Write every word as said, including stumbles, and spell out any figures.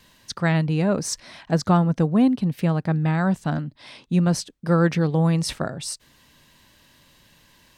It's grandiose, as Gone with the Wind can feel like a marathon. You must gird your loins first.